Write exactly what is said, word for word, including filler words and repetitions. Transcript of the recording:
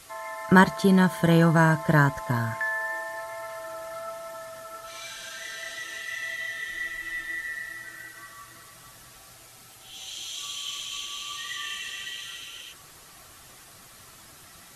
Martina Frejová Krátká.